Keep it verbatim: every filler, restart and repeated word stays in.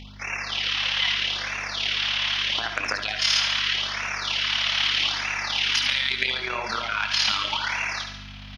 Weapons, I guess. Very, very old garage, so